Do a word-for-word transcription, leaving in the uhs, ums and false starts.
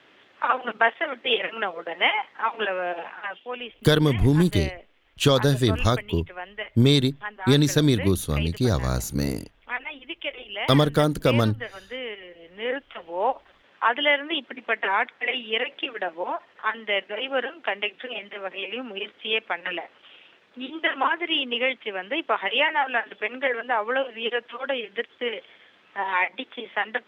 அவங்க பஸ்ஸை விட்டு இறங்கின உடனே அவங்கள போலீஸ் कर्मभूमि के चौदहवें भाग को मेरी यानी समीर गोस्वामी की आवाज में। अमरकांत का मन நிறுத்தவோ அதுல இருந்து இப்படிப்பட்ட ஆட்களை இறக்கி விடவோ அந்த டிரைவரும் கண்டக்டரும் எந்த வகையிலையும் முயற்சியே பண்ணல. இந்த மாதிரி நிகழ்ச்சி வந்து இப்ப ஹரியானாவில் அந்த பெண்கள் வந்து அவ்வளவு வீரத்தோட எதிர்த்து அடிச்சு சண்டை